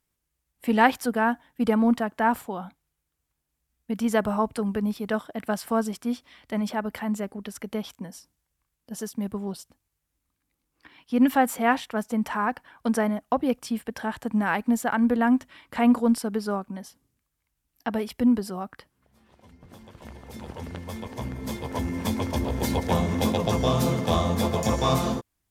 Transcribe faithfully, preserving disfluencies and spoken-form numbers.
Vielleicht sogar wie der Montag davor. Mit dieser Behauptung bin ich jedoch etwas vorsichtig, denn ich habe kein sehr gutes Gedächtnis. Das ist mir bewusst. Jedenfalls herrscht, was den Tag und seine objektiv betrachteten Ereignisse anbelangt, kein Grund zur Besorgnis. Aber ich bin besorgt.